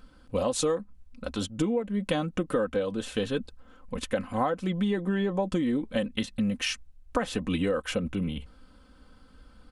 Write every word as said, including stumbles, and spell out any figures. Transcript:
Well, sir, let us do what we can to curtail this visit, which can hardly be agreeable to you and is inexpressibly irksome to me.